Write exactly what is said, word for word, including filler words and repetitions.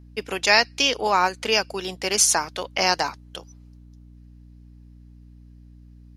i progetti o altri a cui l'interessato è adatto.